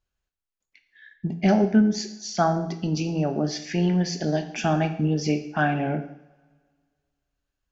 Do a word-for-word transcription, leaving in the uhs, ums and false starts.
The album's sound engineer was famous electronic music pioneer